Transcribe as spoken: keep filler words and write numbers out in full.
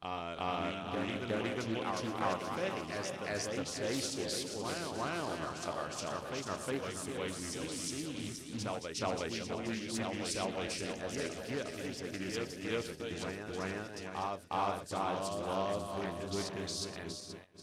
Uh, uh, don't even, don't even our, our faith as the, as the basis or the ground of our salvation. Our faith is the way we receive salvation. Salvation, salvation, salvation as a gift. It is a gift, it is a grant of God's love and goodness and